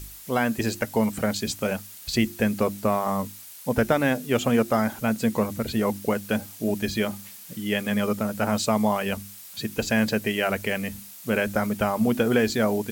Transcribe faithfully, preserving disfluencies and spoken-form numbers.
läntisestä konferenssista ja sitten tota, otetaan ne, jos on jotain läntisen konferenssin joukkueiden uutisia jne, niin otetaan ne tähän samaan ja sitten sen setin jälkeen niin vedetään mitä on muita yleisiä uutisia.